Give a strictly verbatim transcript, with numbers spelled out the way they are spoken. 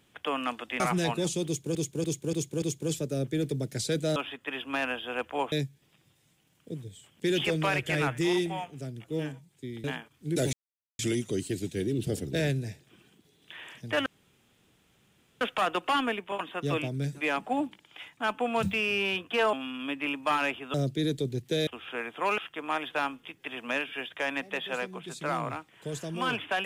Τον από την Αφώνη. Αθηναϊκός όντως πρώτος, πρώτος, πρώτος, πρώτος πρόσφατα πήρε τον Μπακασέτα. Δώσει τρεις μέρες ρεπό. Ε, όντως. Πήρε είχε τον Καϊντή, δανεικό. Ναι. Τη... Ναι. Λοιπόν. Εντάξει, λογικό, είχε έρθει το τερί μου, θα έφερνε. Ε, ναι. Τέλος πάντων, πάμε λοιπόν στα του Ολυμπιακού. Να πούμε ότι και ο Μεντιλιμπάρ έχει δώσει πήρε τον Τετέ στους ερυθρόλεπτους και μάλιστα τι τρεις μέρες, ουσιαστικά είναι τέσσερα είκοσι τέσσερα ώρα. Μάλιστα